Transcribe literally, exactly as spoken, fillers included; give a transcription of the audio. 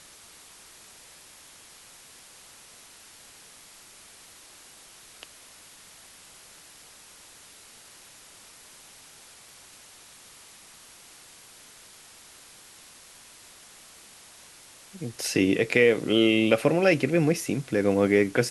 Sí, es que la fórmula de Kirby es muy simple, como que casi